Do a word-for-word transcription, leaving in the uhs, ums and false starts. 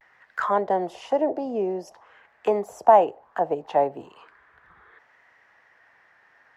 Condoms shouldn't be used in spite of H I V.